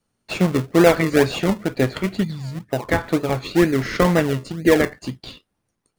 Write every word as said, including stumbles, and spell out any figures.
La notion de polarisation peut être utilisée pour cartographier le champ magnétique galactique.